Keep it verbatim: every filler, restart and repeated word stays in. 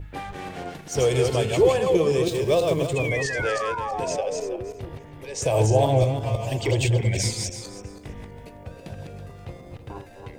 So it is my joy and privilege to welcome you to our midst today, Minister Awang. Thank you for joining us.